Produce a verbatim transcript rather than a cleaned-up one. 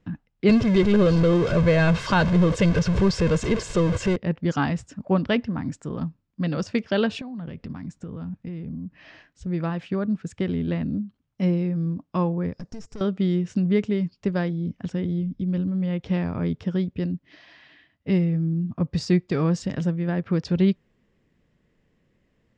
endte i virkeligheden med at være fra, at vi havde tænkt os at bosætte os et sted, til at vi rejste rundt rigtig mange steder. Men også fik relationer rigtig mange steder. Øhm, så vi var i fjorten forskellige lande. Øhm, og, og det sted, vi sådan virkelig, det var i, altså i, i Mellemamerika og i Karibien. Øhm, og besøgte også, altså vi var i Puerto Rico.